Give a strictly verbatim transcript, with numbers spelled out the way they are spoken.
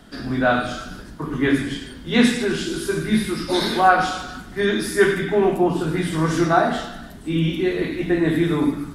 comunidades portuguesas. E estes serviços consulares que se articulam com os serviços regionais, e aqui tem havido